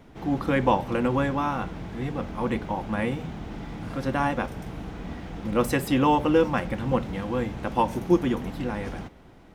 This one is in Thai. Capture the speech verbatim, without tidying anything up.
กูเคยบอกแล้วนะเว้ยว่าเฮ้ยแบบเอาเด็กออกไหมก็จะได้แบบเหมือนเราเซตซีโร่ก็เริ่มใหม่กันทั้งหมดอย่างเงี้ยเว้ยแต่พอกูพูดประโยคนี้ทีไรแบบ